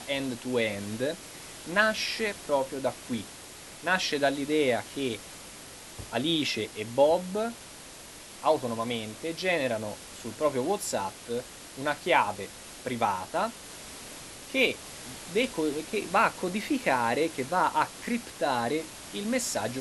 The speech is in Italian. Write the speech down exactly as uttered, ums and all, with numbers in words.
end-to-end nasce proprio da qui, nasce dall'idea che Alice e Bob autonomamente generano sul proprio WhatsApp una chiave privata che, che va a codificare, che va a criptare il messaggio